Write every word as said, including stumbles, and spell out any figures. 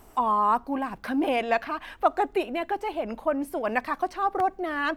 อ๋อกุหลาบเขมรเหรอคะปกติเนี่ยก็จะเห็นคนสวนนะคะเขาชอบรดน้